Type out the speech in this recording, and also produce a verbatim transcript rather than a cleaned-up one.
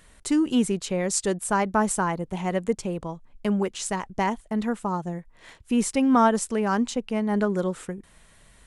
Two easy chairs stood side by side at the head of the table, in which sat Beth and her father, feasting modestly on chicken and a little fruit.